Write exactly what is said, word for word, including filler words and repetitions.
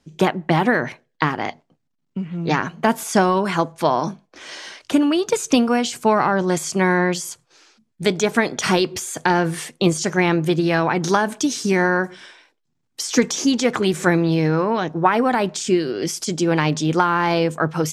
get better at it. Mm-hmm. Yeah, that's so helpful. Can we distinguish for our listeners the different types of Instagram video? I'd love to hear strategically from you, like, why would I choose to do an I G Live or post